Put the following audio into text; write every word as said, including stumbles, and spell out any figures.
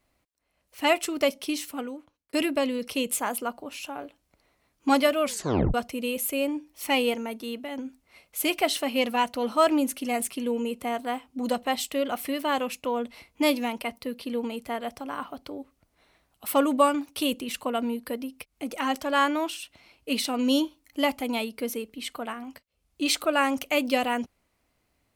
Felcsút egy kis falu, körülbelül kétszáz lakossal. Magyarország nyugati részén, Fejér megyében. Székesfehérvártól harminckilenc kilométerre, Budapesttől, a fővárostól negyvenkét kilométerre található. A faluban két iskola működik, egy általános és a mi letenyei középiskolánk. Iskolánk egyaránt